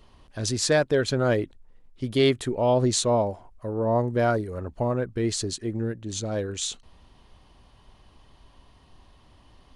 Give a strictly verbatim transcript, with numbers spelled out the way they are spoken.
As he sat there tonight, he gave to all he saw a wrong value, and upon it based his ignorant desires.